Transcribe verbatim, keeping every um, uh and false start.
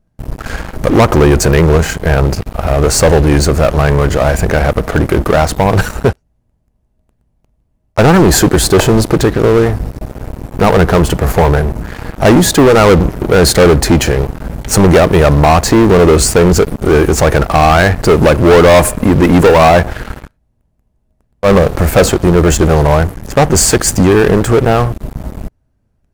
But luckily it's in English, and uh, the subtleties of that language I think I have a pretty good grasp on. I don't have any superstitions particularly, not when it comes to performing. I used to when I, would, when I started teaching. Someone got me a mati, one of those things that it's like an eye to like ward off the evil eye. I'm a professor at the University of Illinois. It's about the sixth year into it now.